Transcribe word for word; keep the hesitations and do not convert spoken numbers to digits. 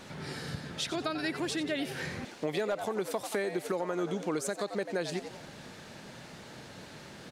Je suis contente de décrocher une qualif. On vient d'apprendre le forfait de Florent Manodou pour le cinquante mètres nage libre.